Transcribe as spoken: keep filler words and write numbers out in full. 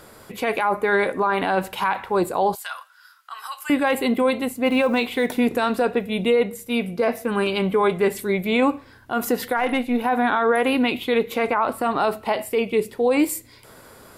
check out their line of cat toys also. Um, hopefully you guys enjoyed this video. Make sure to thumbs up if you did. Steve definitely enjoyed this review. Um, subscribe if you haven't already. Make sure to check out some of Pet Stage's toys.